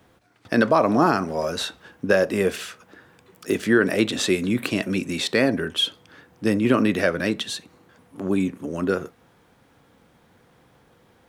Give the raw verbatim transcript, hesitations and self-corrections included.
And the bottom line was that if if you're an agency and you can't meet these standards, then you don't need to have an agency. We wanted to